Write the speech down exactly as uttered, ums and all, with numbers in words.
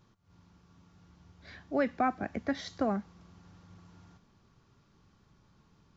ой папа это что